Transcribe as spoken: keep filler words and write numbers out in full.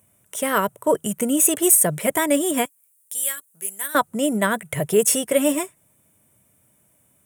क्या आपको इतनी सी भी सभ्यता नहीं है कि आप बिना अपनी नाक ढके छींक रहे हैं?